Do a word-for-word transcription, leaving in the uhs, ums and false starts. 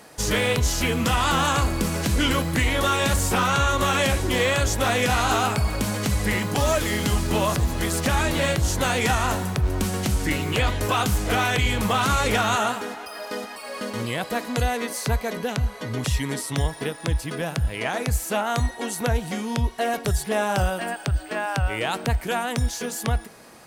Женщина, любимая, самая нежная, ты боль и любовь бесконечная, ты неповторимая. Мне так нравится, когда мужчины смотрят на тебя, я и сам узнаю этот взгляд. Я так раньше смотрел